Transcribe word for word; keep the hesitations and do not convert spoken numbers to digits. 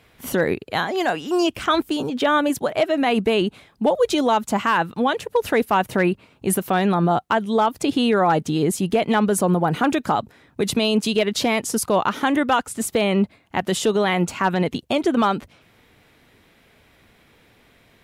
through, uh, you know, in your comfy, in your jammies, whatever it may be, what would you love to have? one triple three five three is the phone number. I'd love to hear your ideas. You get numbers on the one hundred Club, which means you get a chance to score one hundred bucks to spend at the Sugarland Tavern at the end of the month.